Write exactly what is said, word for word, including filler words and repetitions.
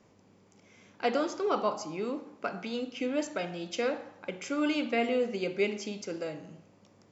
I don't know about you but being curious by nature I truly value the ability to learn